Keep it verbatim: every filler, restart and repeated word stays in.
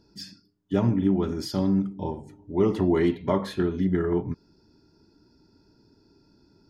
Yang Li was the son of welterweight boxer libero